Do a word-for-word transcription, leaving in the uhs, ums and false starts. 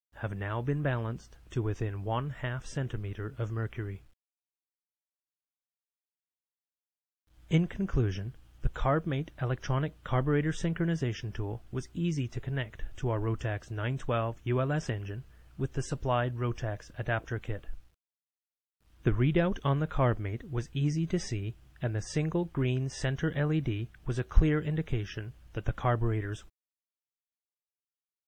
have now been balanced to within one half centimeter of mercury. In conclusion, the CarbMate electronic carburetor synchronization tool was easy to connect to our Rotax nine twelve U L S engine with the supplied Rotax adapter kit. The readout on the CarbMate was easy to see, and the single green center L E D was a clear indication that the carburetors